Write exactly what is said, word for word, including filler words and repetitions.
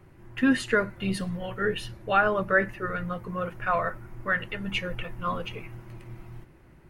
Two-stroke diesel motors, while a breakthrough in locomotive power, were an immature technology.